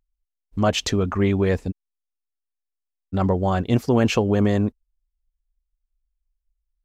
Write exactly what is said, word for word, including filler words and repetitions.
much to agree with. Number one, influential women